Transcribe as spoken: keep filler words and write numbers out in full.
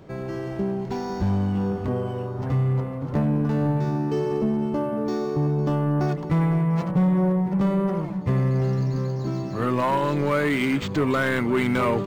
We're a long way east of land we know.